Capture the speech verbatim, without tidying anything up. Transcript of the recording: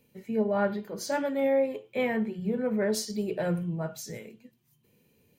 Theological Seminary and the University of Leipzig.